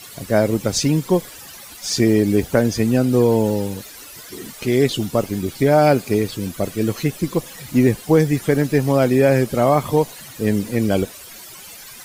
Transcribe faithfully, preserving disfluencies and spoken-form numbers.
acá de Ruta cinco, se le está enseñando qué es un parque industrial, qué es un parque logístico, y después diferentes modalidades de trabajo en, en la